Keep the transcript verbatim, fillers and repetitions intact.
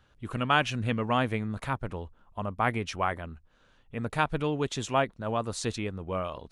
You can imagine him arriving in the capital on a baggage wagon, in the capital which is like no other city in the world.